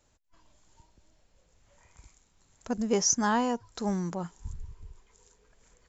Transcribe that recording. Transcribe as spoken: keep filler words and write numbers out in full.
подвесная тумба